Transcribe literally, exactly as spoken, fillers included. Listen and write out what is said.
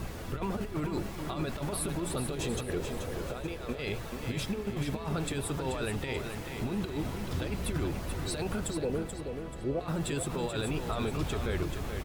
బ్రహ్మదేవుడు ఆమె తపస్సుకు సంతోషించాడు. కానీ ఆమె విష్ణువుని వివాహం చేసుకోవాలంటే ముందు దైత్యుడు శంఖచూడను వివాహం చేసుకోవాలని ఆమెకు చెప్పాడు.